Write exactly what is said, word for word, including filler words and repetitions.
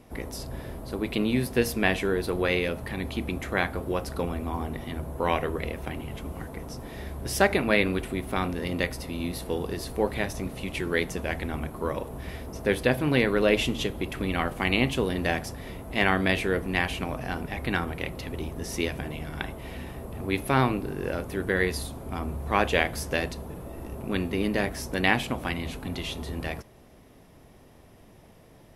So we can use this measure as a way of kind of keeping track of what's going on in a broad array of financial markets. The second way in which we found the index to be useful is forecasting future rates of economic growth. So there's definitely a relationship between our financial index and our measure of national um, economic activity, the C F N A I. And we found uh, through various um, projects that when the index, the National Financial Conditions Index,